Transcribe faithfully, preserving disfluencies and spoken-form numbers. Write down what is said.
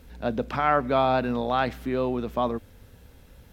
uh, the power of God and a life filled with the Father.